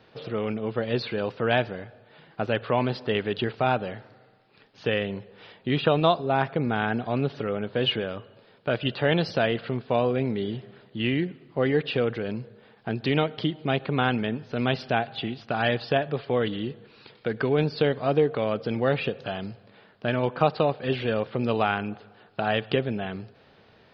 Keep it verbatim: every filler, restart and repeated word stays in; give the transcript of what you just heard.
throne over Israel forever, as I promised David your father, saying, you shall not lack a man on the throne of Israel. But if you turn aside from following me, you or your children, and do not keep my commandments and my statutes that I have set before you, but go and serve other gods and worship them, then I will cut off Israel from the land that I have given them,